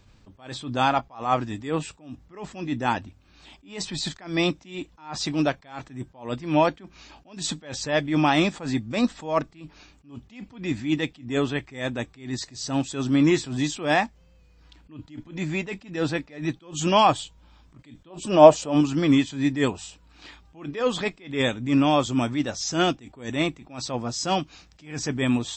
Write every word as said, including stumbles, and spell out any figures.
para estudar a palavra de Deus com profundidade, e especificamente a segunda carta de Paulo a Timóteo, onde se percebe uma ênfase bem forte no tipo de vida que Deus requer daqueles que são seus ministros, isso é, no tipo de vida que Deus requer de todos nós, porque todos nós somos ministros de Deus. Por Deus requerer de nós uma vida santa e coerente com a salvação que recebemos